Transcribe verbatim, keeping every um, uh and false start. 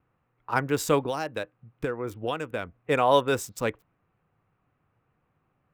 I'm just so glad that there was one of them in all of this. It's like